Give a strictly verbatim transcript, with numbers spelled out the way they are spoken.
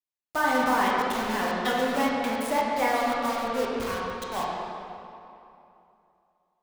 By and by we came out, and we went and sat down on the woodpile top.